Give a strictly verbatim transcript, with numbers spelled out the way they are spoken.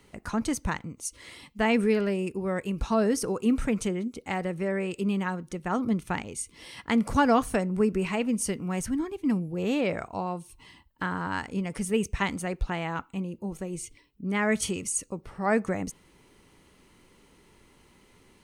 Qantas patents. They really were imposed or imprinted at a very in, in our development phase. And quite often we behave in certain ways we're not even aware of, uh, you know, because these patents, they play out any all these narratives or programs.